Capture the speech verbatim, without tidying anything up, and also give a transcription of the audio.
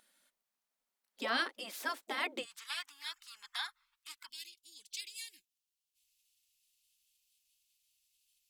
क्या इस हफ्तै डीजलै दियां कीमतां इक बारी होर चढ़ियां न?